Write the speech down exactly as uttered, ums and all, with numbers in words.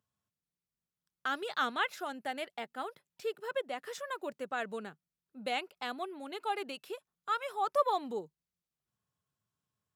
আমি আমার সন্তানের অ্যাকাউন্ট ঠিকভাবে দেখাশোনা করতে পারব না, ব্যাঙ্ক এমন মনে করে দেখে আমি হতভম্ব।